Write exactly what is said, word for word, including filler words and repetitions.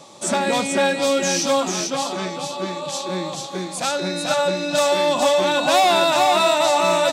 سيد الشهداء صلى الله عليه